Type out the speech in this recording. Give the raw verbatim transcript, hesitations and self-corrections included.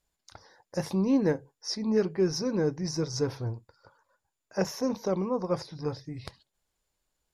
A-t-nin sin irgazen d izerzafen, a-ten tamneḍ ɣef tudert-ik.